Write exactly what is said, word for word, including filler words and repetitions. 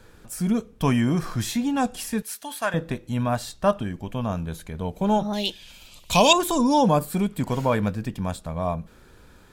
釣るという不思議な季節とされていましたということなんですけど、この、はい、カワウソ魚を祭るっていう言葉が今出てきましたが、